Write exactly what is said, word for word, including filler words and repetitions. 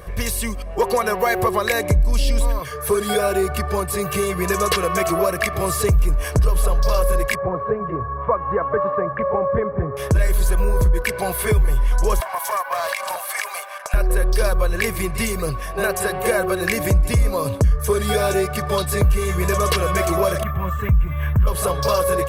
Suit. Walk on the right path, I like good shoes. Uh, For the yard, they keep on thinking. We never gonna make it, water keep on sinking. Drop some bars and they keep on singing. Fuck their bitches and keep on pimping. Life is a movie, we keep on filming. Watch my far, but keep on filming. Not a god, but a living demon. Not a god, but a living demon. For the yard, they keep on thinking. We never gonna make it, water keep on sinking. Drop some bars and they